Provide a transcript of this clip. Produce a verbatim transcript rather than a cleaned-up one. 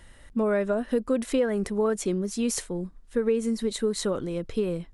Moreover, her good feeling towards him was useful, for reasons which will shortly appear.